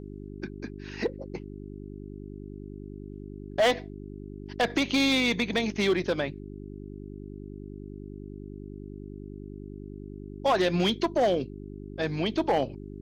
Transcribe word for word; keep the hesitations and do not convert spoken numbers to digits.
É, é pique Big Bang Theory também. Olha, é muito bom. É muito bom.